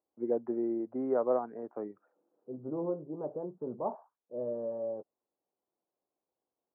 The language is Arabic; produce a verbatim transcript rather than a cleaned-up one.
بجد بي- دي عبارة عن ايه طيب؟ البلو هول دي مكان في البحر، آه